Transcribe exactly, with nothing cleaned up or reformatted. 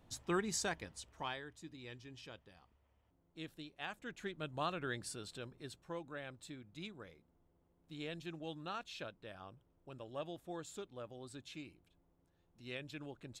thirty seconds prior to the engine shutdown. If the after-treatment monitoring system is programmed to derate, the engine will not shut down when the level four soot level is achieved. The engine will continue